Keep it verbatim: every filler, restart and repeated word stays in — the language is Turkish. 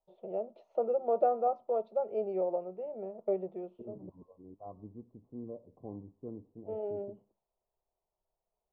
Yani ki sanırım modern dans bu açıdan en iyi olanı değil mi? Öyle diyorsun. Ya vücut için ve kondisyon için, estetik Hmm.